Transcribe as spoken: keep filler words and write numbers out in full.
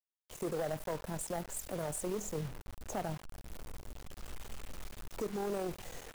See the weather forecast next, and I'll see you soon. Ta-da. Good morning.